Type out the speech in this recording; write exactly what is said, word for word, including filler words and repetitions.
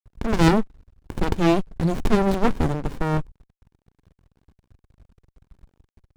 "Hello," said he, and his tone was rougher than before.